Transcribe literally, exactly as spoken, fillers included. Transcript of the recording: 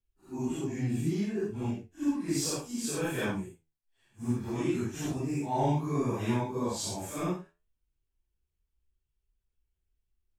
autour d'une ville dont toutes les sorties seraient fermées. Vous ne pourriez que tourner encore et encore sans fin